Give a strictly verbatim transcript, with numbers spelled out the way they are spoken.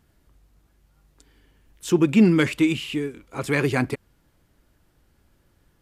Zu Beginn möchte ich, als wäre ich ein The